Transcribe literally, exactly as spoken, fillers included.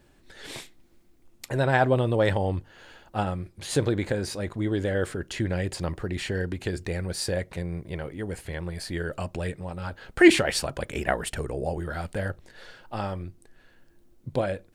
And then I had one on the way home, um, simply because like we were there for two nights, and I'm pretty sure because Dan was sick, and you know, you're with family, so you're up late and whatnot. Pretty sure I slept like eight hours total while we were out there. Um, but